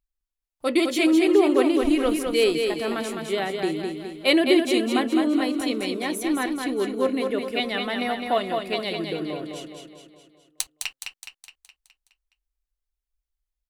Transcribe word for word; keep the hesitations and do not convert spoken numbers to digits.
Odiochieng' miluongo ni Heroes Day kata Mashujaa Day en odiochieng' maduong' ma itime nyasi mar chiwo luor ne Jo-Kenya mane okonyo Kenya yudo loch.